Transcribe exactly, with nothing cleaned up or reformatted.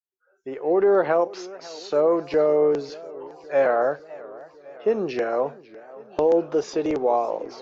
The order helps Sojou's heir, Hinjo, hold the city walls.